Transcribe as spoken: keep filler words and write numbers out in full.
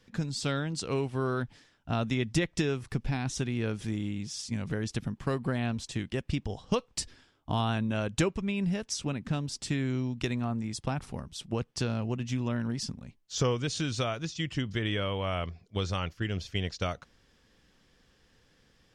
concerns over uh, the addictive capacity of these, you know, various different programs to get people hooked on uh, dopamine hits when it comes to getting on these platforms. What uh, what did you learn recently? So this is uh, this YouTube video uh, was on freedoms phoenix dot com.